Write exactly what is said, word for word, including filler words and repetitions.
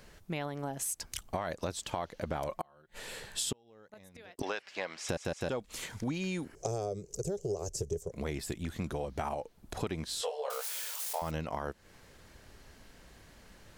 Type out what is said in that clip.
mailing list. All right, let's talk about our solar let's and lithium. So we, um, there are lots of different ways that you can go about putting solar on an R V.